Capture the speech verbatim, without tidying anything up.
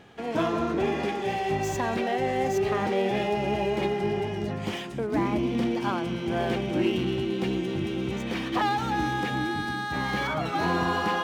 Coming, summer's coming, riding on the breeze.